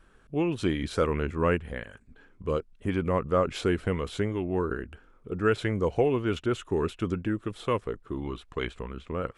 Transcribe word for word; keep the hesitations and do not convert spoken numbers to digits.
Wolsey sat on his right hand, but he did not vouchsafe him a single word, addressing the whole of his discourse to the Duke of Suffolk, who was placed on his left.